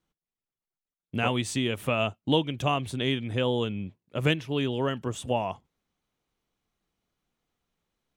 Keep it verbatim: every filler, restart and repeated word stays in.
Now we see if uh, Logan Thompson, Aiden Hill, and eventually Laurent Brossoit